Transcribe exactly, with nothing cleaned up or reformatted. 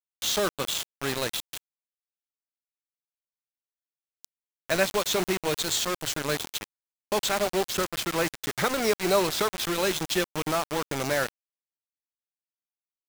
service relationship. And that's what some people, it's a service relationship. Folks, I don't want service relationship. How many of you know a service relationship would not work in a marriage?